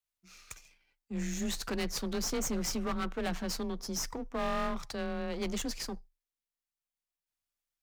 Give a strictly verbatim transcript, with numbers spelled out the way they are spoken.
juste connaître son dossier, c'est aussi voir un peu la façon dont il se comporte. Il euh, y a des choses qui sont